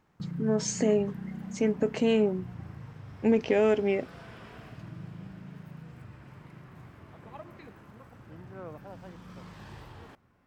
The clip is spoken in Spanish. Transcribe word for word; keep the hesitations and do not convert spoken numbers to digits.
No sé, siento que me quedo dormida. Acabar contigo. No,